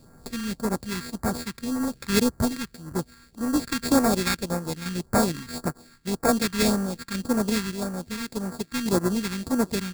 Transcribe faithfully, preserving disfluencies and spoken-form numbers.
chemioterapia si passatemmo pure palliativo. Negli stazionari che vengono nel paese, il tanto di anni continua di anno ottenuto nel settembre duemilaventuno per un